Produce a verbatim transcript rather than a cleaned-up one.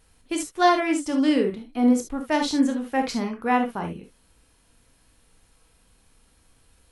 His flatteries delude, and his professions of affection gratify you.